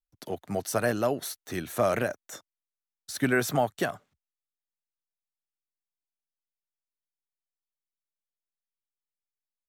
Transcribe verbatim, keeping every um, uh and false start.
och mozzarellaost till förrätt. Skulle det smaka?